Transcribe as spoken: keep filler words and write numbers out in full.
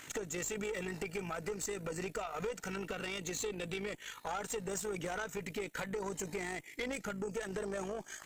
तो JCB LNT के माध्यम से बजरी का अवैध खनन कर रहे हैं, जिससे नदी में आठ से दस व ग्यारह फीट के खड्डे हो चुके हैं। इन्हीं खड्डों के अंदर मैं हूँ